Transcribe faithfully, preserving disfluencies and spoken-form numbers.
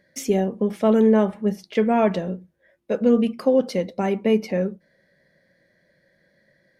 Lucia will fall in love with Gerardo, but will be courted by Beto.